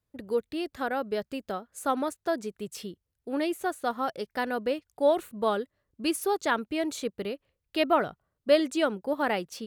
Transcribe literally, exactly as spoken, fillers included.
ଗୋଟିଏ ଥର ବ୍ୟତୀତ ସମସ୍ତ ଜିତିଛି, ଉଣେଇଶଶହ ଏକାନବେ କୋର୍ଫବଲ୍ ବିଶ୍ୱ ଚାମ୍ପିଅନଶିପ୍‌ରେ କେବଳ ବେଲ୍‌ଜିୟମକୁ ହରାଇଛି ।